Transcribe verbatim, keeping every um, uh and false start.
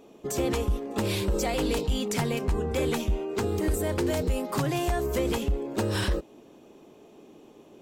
Chebe, jaile itale kudele, nze baby nkuli ya fede.